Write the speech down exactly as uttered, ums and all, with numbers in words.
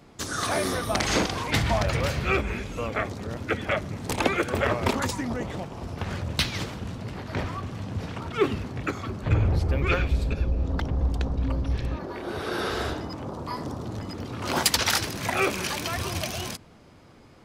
Requesting recon. Stim first.